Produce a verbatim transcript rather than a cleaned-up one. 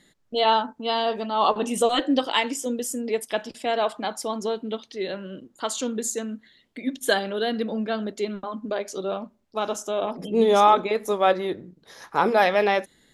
Ja, ja, genau. Aber die sollten doch eigentlich so ein bisschen, jetzt gerade die Pferde auf den Azoren, sollten doch die, ähm, fast schon ein bisschen geübt sein, oder? In dem Umgang mit den Mountainbikes, oder war das da irgendwie nicht Ja, so? geht so, weil die haben da, wenn da jetzt